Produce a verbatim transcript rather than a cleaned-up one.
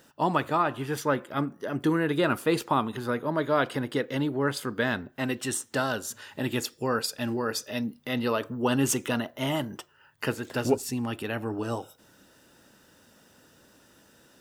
oh my God, you're just like, I'm I'm doing it again. I'm facepalming because like, oh my God, can it get any worse for Ben? And it just does. And it gets worse and worse. And, and you're like, when is it going to end? Because it doesn't well, seem like it ever will.